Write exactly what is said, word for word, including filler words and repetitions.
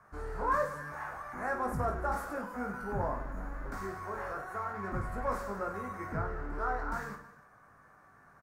Was? Hä, was war das denn für ein Tor? Okay, ich wollte gerade sagen, der ist sowas von daneben gegangen. drei eins.